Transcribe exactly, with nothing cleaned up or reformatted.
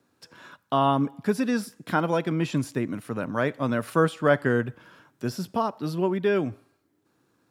Um, because it is kind of like a mission statement for them, right? On their first record, this is pop. This is what we do.